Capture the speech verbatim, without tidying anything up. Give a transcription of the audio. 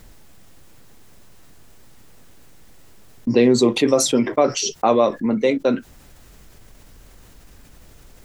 Und denke so, okay, was für ein Quatsch. Aber man denkt dann